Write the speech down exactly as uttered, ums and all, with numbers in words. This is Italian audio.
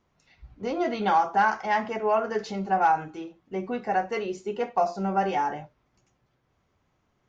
Degno di nota è anche il ruolo del centravanti, le cui caratteristiche possono variare.